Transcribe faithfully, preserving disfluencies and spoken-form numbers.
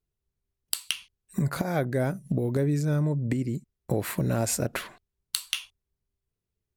Nkaaga bw'ogabizaamu bbiri ofuna asatu.